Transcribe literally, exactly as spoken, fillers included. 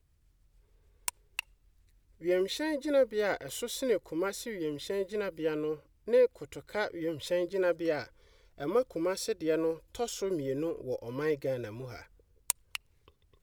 Wiemhyɛn gyinabea a ɛso sene Kumasi wiemhyɛn gyinabea no ne Kotoka wiemhyɛn gyinabea a ɛma Kumasi deɛ no tɔ so mmienu wɔ ɔman Ghana mu ha.